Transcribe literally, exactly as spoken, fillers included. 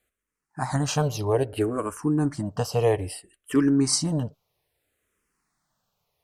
Aḥric amezwar ad d-yawi ɣef unamek n tatrarit, d tulmisin n